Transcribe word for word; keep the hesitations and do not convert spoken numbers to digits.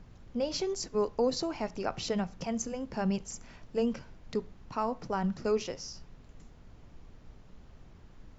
Nations will also have the option of cancelling permits linked to power plant closures.